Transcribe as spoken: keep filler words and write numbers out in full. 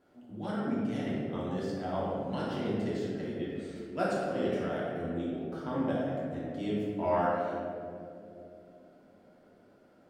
What are we getting on this album? Much anticipated. Let's play a track and we will come back and give our